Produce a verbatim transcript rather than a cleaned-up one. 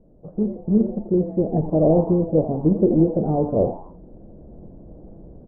Fryske plysje en foarôfgien troch in wite iepen auto.